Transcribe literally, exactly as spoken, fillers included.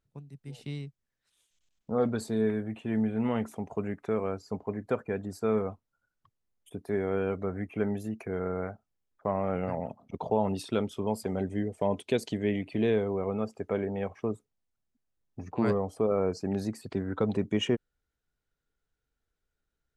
prendre des péchés. Ouais, bah c'est vu qu'il est musulman et que son producteur, euh, c'est son producteur qui a dit ça. euh, C'était euh, bah, vu que la musique, euh, enfin, euh, Ouais. en- je crois en islam souvent c'est mal vu. Enfin, en tout cas, ce qu'il véhiculait, euh, ouais, Renoir, c'était pas les meilleures choses. Du coup, Ouais. euh, en soi, euh, ces musiques, c'était vu comme des péchés.